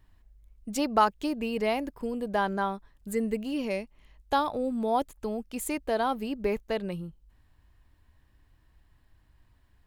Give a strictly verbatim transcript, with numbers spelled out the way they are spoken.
ਜੇ ਬਾਕੀ ਦੀ ਰਹਿੰਦ-ਖੂੰਦ ਦਾ ਨਾਂ ਜ਼ਿੰਦਗੀ ਹੈ, ਤਾਂ ਉਹ ਮੌਤ ਤੋਂ ਕਿਸੇ ਤਰ੍ਹਾਂ ਵੀ ਬਿਹਤਰ ਨਹੀਂ.